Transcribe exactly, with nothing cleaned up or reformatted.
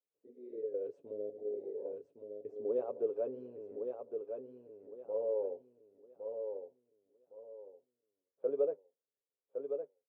اسمه اسمه ايه عبد الغني اسمه ايه عبد الغني اه اه اه خلي بالك خلي بالك